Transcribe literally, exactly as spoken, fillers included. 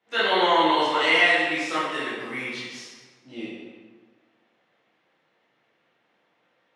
Something along those lines. It had to be something egregious. Yeah.